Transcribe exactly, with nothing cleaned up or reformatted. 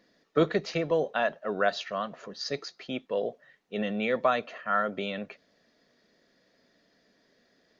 Book a table at a restaurant for six people in a nearby Caribbean